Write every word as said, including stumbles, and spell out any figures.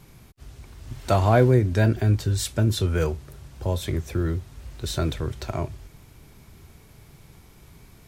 The highway then enters Spencerville, passing through the center of town.